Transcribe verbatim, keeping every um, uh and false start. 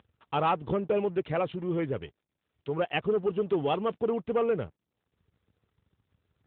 আর আধ ঘন্টার মধ্যে খেলা শুরু হয়ে যাবে। তোমরা এখনো পর্যন্ত ওয়ার্ম আপ করে উঠতে পারলে না?